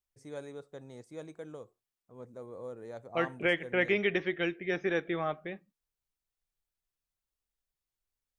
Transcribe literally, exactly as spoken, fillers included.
AC वाली बस करनी है, एसी वाली कर लो मतलब, और या फिर और आम बस ट्रैक करनी है। ट्रैकिंग की डिफिकल्टी कैसी रहती है वहाँ पे?